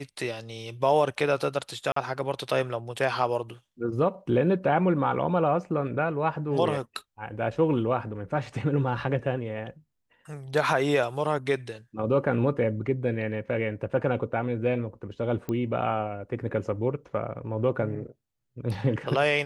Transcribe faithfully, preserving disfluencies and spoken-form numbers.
يعني باور كده تقدر تشتغل حاجة بارت تايم لو متاحة برضو. بالظبط، لان التعامل مع العملاء اصلا ده لوحده مرهق. يعني، ده شغل لوحده ما ينفعش تعمله مع حاجة تانية يعني. دي حقيقة مرهق جدا. الموضوع كان متعب جدا يعني. فاكر انت فاكر انا كنت عامل ازاي لما كنت بشتغل في وي بقى تكنيكال سبورت؟ فالموضوع كان الله يعين